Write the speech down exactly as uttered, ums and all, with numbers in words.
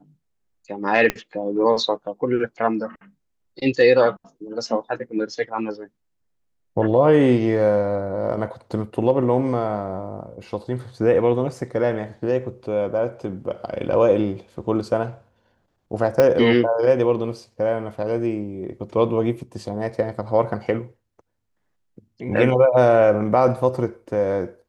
كمعارف كدراسة ككل الكلام ده. أنت إيه رأيك في المدرسة وحياتك المدرسية كانت عاملة إزاي؟ والله، آه، انا كنت من الطلاب اللي هم الشاطرين في ابتدائي، برضه نفس الكلام. يعني في ابتدائي كنت برتب الاوائل في كل سنه، وفي اعتدادي وفي امم. اعدادي برضه نفس الكلام. انا في اعدادي كنت برضه بجيب في التسعينات، يعني كان الحوار كان حلو. جينا حلو. بقى من بعد فتره آه،